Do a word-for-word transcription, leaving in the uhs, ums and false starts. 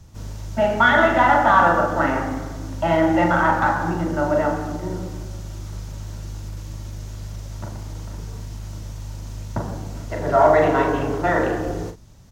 They finally got us out of the plant, and then I, I, we didn't know what else to do. It was already nineteen thirty.